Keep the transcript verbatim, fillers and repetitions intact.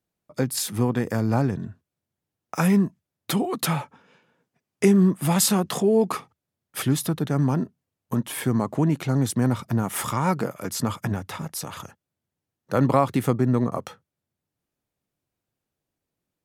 als würde er lallen. »Ein Toter im Wassertrog«, flüsterte der Mann, und für Marconi klang es mehr nach einer Frage als nach einer Tatsache. Dann brach die Verbindung ab.